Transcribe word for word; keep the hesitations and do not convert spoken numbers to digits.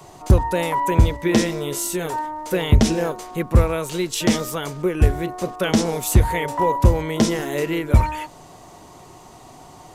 То тает и не перенесен, тает лед, и про различия забыли. Ведь потому у всех айпота, у меня и ривер.